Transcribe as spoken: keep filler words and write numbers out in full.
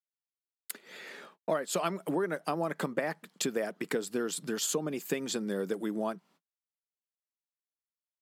All right, so I'm we're gonna I want to come back to that because there's there's so many things in there that we want